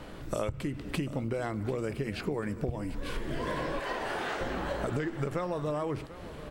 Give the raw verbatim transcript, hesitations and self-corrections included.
uh, keep keep them down where they can't score any points. the, the fellow that I was